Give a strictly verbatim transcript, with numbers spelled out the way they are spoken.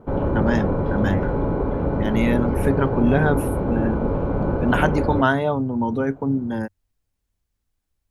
تمام تمام. يعني الفكرة كلها في في إن حد يكون معايا، وإن الموضوع يكون